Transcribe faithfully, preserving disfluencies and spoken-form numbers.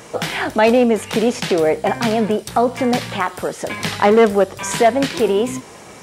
My name is Kitty Stewart, and I am the ultimate cat person. I live with seven kitties,